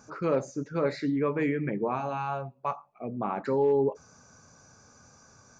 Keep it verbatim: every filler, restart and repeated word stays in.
克斯特是一个位于美国阿拉巴马州